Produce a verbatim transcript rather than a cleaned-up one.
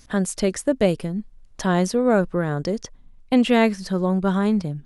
Hans takes the bacon, ties a rope around it, and drags it along behind him.